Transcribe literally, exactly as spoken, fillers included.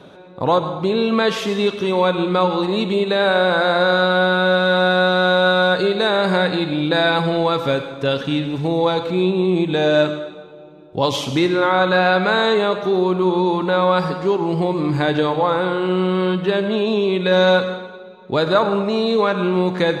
رب المشرق والمغرب لا إله إلا هو فاتخذه وكيلا واصبر على ما يقولون واهجرهم هجرا جميلا وذرني والمكذبين